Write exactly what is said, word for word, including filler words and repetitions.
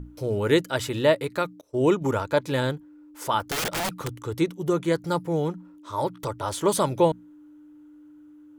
होंवरेंत आशिल्ल्या एका खोल बुराकांतल्यान फातर आनी खतखतीत उदक येतना पळोवन हांव तटासलों सामकों.